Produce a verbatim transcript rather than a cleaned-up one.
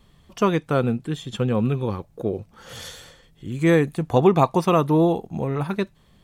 협조하겠다는 뜻이 전혀 없는 것 같고 이게 이제 법을 바꿔서라도 뭘 하겠